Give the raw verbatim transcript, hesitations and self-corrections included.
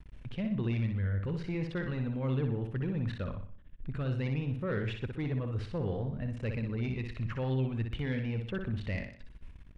If he can't believe in miracles, he is certainly the more liberal for doing so, because they mean first the freedom of the soul, and secondly its control over the tyranny of circumstance.